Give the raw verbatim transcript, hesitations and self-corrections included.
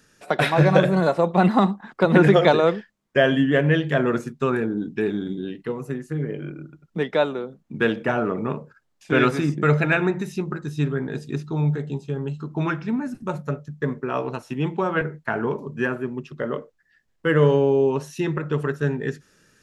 Hasta con más ganas de la sopa, ¿no? Cuando hace No, te, calor te alivian el calorcito del, del, ¿cómo se dice? Del, del caldo. del caldo, ¿no? Sí, Pero sí, sí, sí. pero generalmente siempre te sirven, es, es común que aquí en Ciudad de México, como el clima es bastante templado, o sea, si bien puede haber calor, días de mucho calor, pero siempre te ofrecen, es